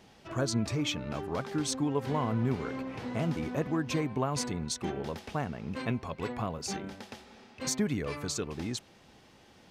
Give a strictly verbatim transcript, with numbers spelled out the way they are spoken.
Presentation of Rutgers School of Law, Newark, and the Edward J. Blaustein School of Planning and Public Policy. Studio facilities